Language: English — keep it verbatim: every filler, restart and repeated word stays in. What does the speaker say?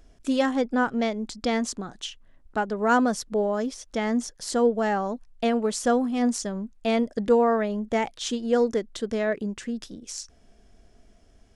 Thea had not meant to dance much, but the Ramos boys danced so well and were so handsome and adoring that she yielded to their entreaties.